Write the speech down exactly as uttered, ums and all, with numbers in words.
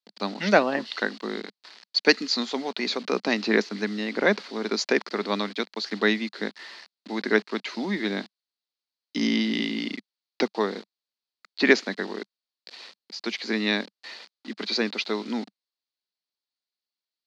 Потому Ну, что давай. тут как бы с пятницы на субботу есть вот одна интересная для меня игра. Это Флорида Стейт, который два ноль идет после боевика. Будет играть против Луивиля. И такое интересное, как бы, с точки зрения и противостояние, то, что, ну,